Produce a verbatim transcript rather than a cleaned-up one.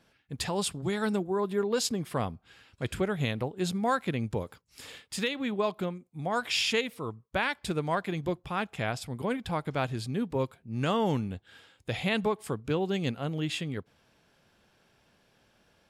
and tell us where in the world you're listening from. My Twitter handle is Marketing Book. Today we welcome Mark Schaefer back to the Marketing Book podcast. We're going to talk about his new book, Known, the handbook for building and unleashing your